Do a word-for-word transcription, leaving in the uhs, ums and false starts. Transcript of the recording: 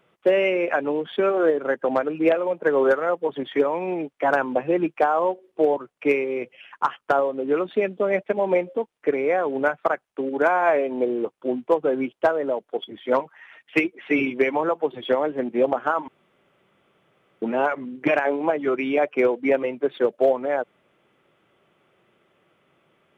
Este anuncio de retomar el diálogo entre gobierno y oposición, caramba, es delicado porque hasta donde yo lo siento en este momento crea una fractura en los puntos de vista de la oposición. Si, si vemos la oposición en el sentido más amplio, una gran mayoría que obviamente se opone a